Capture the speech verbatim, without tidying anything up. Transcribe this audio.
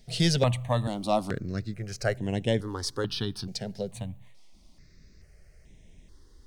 here's a bunch of programs I've written. Like, you can just take them, and I gave them my spreadsheets and templates, and